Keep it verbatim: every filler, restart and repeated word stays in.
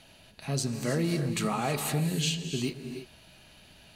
has a very dry finish. The